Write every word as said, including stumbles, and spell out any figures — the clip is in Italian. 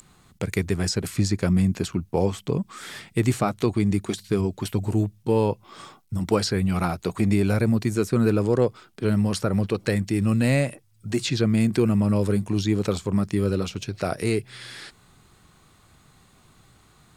perché deve essere fisicamente sul posto, e di fatto quindi questo, questo gruppo non può essere ignorato. Quindi la remotizzazione del lavoro, bisogna stare molto attenti, non è decisamente una manovra inclusiva trasformativa della società, e